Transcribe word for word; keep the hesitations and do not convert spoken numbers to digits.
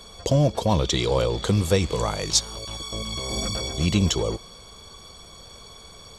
Poor quality oil can vaporize, leading to a